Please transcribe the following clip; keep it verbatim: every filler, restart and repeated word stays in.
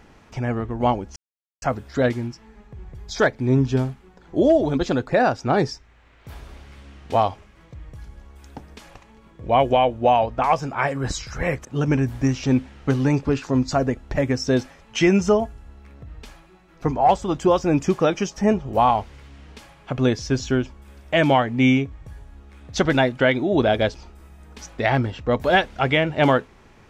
Can ever go wrong with Type of Dragons? Strike Ninja. Ooh, Ambition of Chaos. Nice. Wow. Wow, wow, wow. That was an I Restrict limited edition relinquished from Psyduck Pegasus. Jinzo from also the two thousand two collector's tin. Wow. Hyperblade Sisters. M R D. Super Night Dragon. Ooh, that guy's damaged, bro. But again, M R